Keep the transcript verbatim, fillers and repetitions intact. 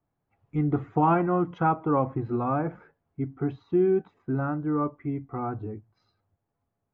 In the final chapter of his life, he pursued philanthropy projects.